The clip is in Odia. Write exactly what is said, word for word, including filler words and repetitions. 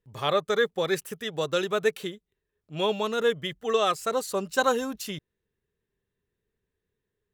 ଭାରତରେ ପରିସ୍ଥିତି ବଦଳିବା ଦେଖି ମୋ ମନରେ ବିପୁଳ ଆଶାର ସଞ୍ଚାର ହେଉଛି।